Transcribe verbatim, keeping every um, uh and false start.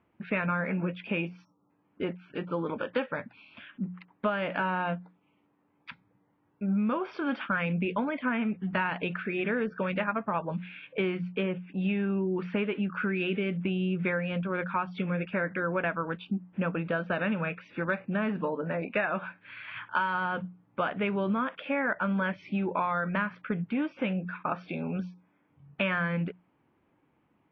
fan art, in which case it's it's a little bit different. But uh, most of the time, the only time that a creator is going to have a problem is if you say that you created the variant or the costume or the character or whatever, which nobody does that anyway, because if you're recognizable, then there you go. Uh, but they will not care unless you are mass producing costumes and